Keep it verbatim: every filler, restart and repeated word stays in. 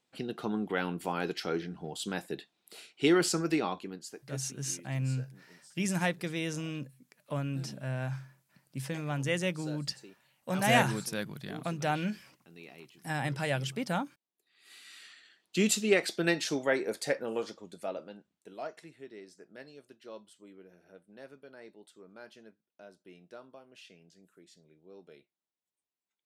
the common ground via the Trojan horse method. Here are some of the arguments that Das ist ein Riesenhype gewesen und äh, die Filme waren sehr, sehr gut. Und naja, sehr gut, sehr gut, ja. Und dann, äh, ein paar Jahre später, Due to the exponential rate of technological development, the likelihood is that many of the jobs we would have never been able to imagine as being done by machines increasingly will be.